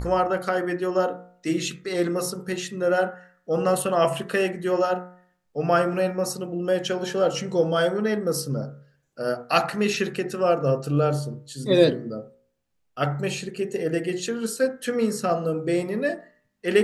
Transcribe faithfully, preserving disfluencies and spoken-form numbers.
kumarda kaybediyorlar. Değişik bir elmasın peşindeler. Ondan sonra Afrika'ya gidiyorlar. O maymun elmasını bulmaya çalışıyorlar. Çünkü o maymun elmasını e, Acme şirketi vardı, hatırlarsın çizgi Evet. filmden. Acme şirketi ele geçirirse tüm insanlığın beynini ele